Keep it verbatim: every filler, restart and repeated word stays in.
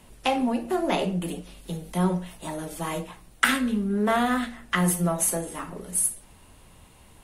é muito alegre, então ela vai animar as nossas aulas.